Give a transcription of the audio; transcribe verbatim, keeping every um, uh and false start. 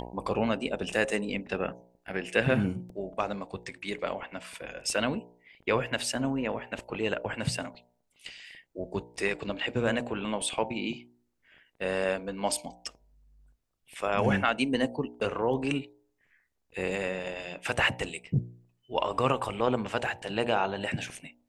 المكرونه دي قابلتها تاني امتى بقى؟ قابلتها امم وبعد ما كنت كبير بقى، واحنا في ثانوي، يا واحنا في ثانوي يا واحنا في كليه، لا واحنا في ثانوي. وكنت كنا بنحب بقى ناكل انا واصحابي ايه، آه من مصمت. فواحنا امم قاعدين بناكل الراجل آه فتح التلاجة، وأجرك الله لما فتح التلاجة على اللي احنا شفناه.